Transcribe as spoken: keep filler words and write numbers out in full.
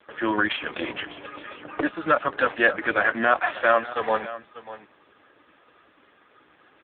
fuel ratio gauge. This is not hooked up yet because I have not found someone